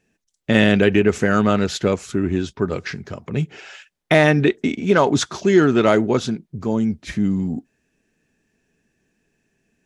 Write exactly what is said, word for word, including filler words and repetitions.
And I did a fair amount of stuff through his production company. And, you know, it was clear that I wasn't going to